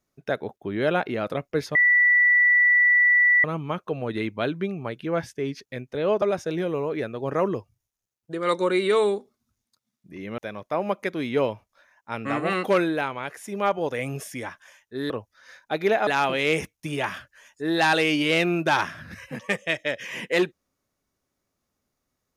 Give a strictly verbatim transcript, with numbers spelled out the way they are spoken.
a Cosculluela y a otras personas más como J Balvin, Mikey Backstage, entre otros, la Sergio Lolo y ando con Raulo. Dímelo, Corillo. Dime, no estamos más que tú y yo. Andamos uh-huh. con la máxima potencia. Aquí la, la bestia, la leyenda, el